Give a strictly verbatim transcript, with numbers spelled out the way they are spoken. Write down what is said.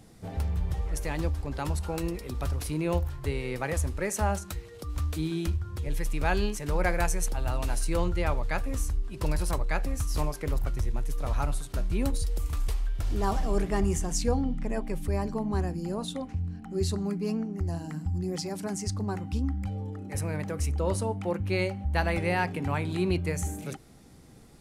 Este año contamos con el patrocinio de varias empresas y el festival se logra gracias a la donación de aguacates, y con esos aguacates son los que los participantes trabajaron sus platillos. La organización creo que fue algo maravilloso, lo hizo muy bien la Universidad Francisco Marroquín. Es un evento exitoso porque da la idea que no hay límites